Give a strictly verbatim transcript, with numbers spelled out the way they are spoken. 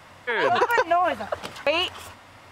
What noise? Wait.